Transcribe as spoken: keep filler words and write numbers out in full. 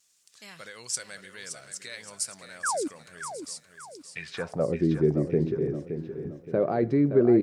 Yeah. But it also made me realise getting on someone else's Grand Prix it's just not as easy as you think it is. So I do believe